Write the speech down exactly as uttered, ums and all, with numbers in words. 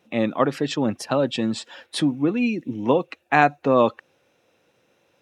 and artificial intelligence to really look at the